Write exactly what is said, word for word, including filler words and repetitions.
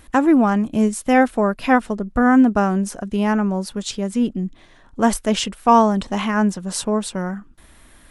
Everyone is therefore careful to burn the bones of the animals which he has eaten, lest they should fall into the hands of a sorcerer.